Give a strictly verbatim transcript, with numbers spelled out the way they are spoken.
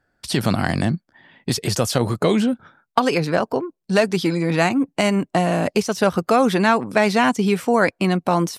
van Arnhem. Is, is dat zo gekozen? Allereerst welkom. Leuk dat jullie er zijn. En uh, is dat zo gekozen? Nou, wij zaten hiervoor in een pand